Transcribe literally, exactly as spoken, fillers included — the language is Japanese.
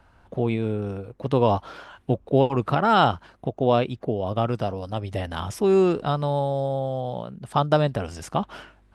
こういうことが起こるから、ここは以降上がるだろうな、みたいな、そういう、あのーファンダメンタルズですか？